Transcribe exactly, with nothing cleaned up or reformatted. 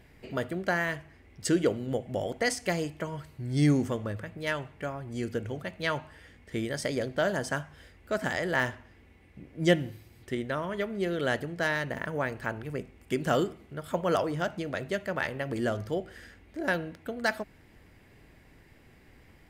Mà chúng ta sử dụng một bộ test case cho nhiều phần mềm khác nhau, cho nhiều tình huống khác nhau, thì nó sẽ dẫn tới là sao? Có thể là nhìn thì nó giống như là chúng ta đã hoàn thành cái việc kiểm thử, nó không có lỗi gì hết, nhưng bản chất các bạn đang bị lờn thuốc. Tức là chúng ta không